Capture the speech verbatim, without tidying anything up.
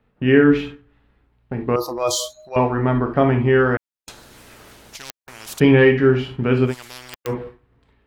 years. I think both of us well remember coming here as children, as teenagers, visiting among you.